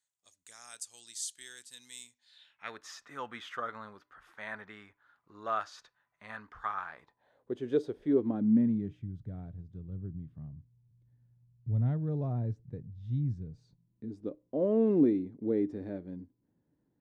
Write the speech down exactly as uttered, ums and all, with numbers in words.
of God's Holy Spirit in me, I would still be struggling with profanity, lust, and pride, which are just a few of my many issues God has delivered me from. When I realized that Jesus is the only way to heaven,